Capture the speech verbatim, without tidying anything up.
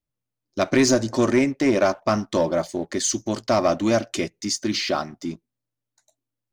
La presa di corrente era a pantografo che supportava due archetti striscianti.